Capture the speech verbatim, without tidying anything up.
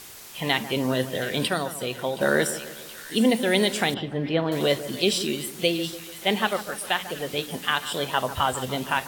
connect in with their internal stakeholders, even if they're in the trenches and dealing with the issues, they then have a perspective that they can actually have a positive impact